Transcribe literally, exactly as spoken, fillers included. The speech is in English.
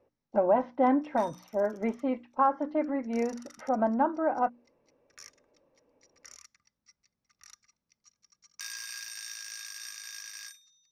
The West End transfer received positive reviews from a number of